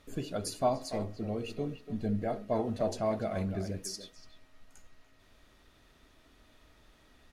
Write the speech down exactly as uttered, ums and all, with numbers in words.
Häufig als Fahrzeugbeleuchtung und im Bergbau unter Tage eingesetzt.